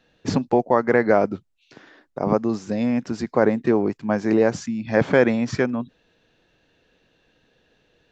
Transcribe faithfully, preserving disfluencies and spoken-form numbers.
Isso um pouco agregado. Tava duzentos e quarenta e oito, mas ele é assim, referência no